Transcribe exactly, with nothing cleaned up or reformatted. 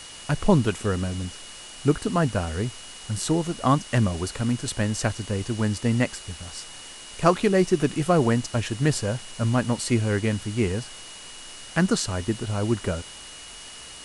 I pondered for a moment, looked at my diary, and saw that Aunt Emma was coming to spend Saturday to Wednesday next with us, calculated that if I went I should miss her and might not see her again for years, and decided that I would go.